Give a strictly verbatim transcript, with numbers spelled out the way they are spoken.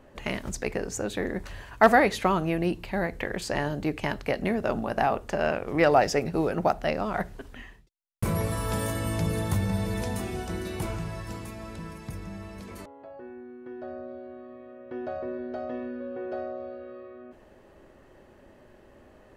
hands, because those are, are very strong, unique characters, and you can't get near them without uh, realizing who and what they are.